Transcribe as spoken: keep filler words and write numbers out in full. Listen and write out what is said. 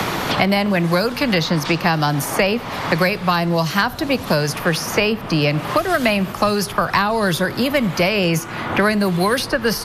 And then when road conditions become unsafe, the Grapevine will have to be closed for safety and could remain closed for hours or even days during the worst of the